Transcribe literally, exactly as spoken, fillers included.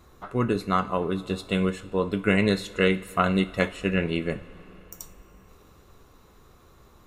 Blackwood is not always distinguishable. The grain is straight, finely textured, and even.